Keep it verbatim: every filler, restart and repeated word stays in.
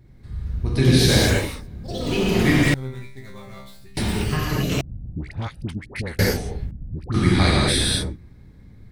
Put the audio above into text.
What did it say? We have to be careful with doing heights.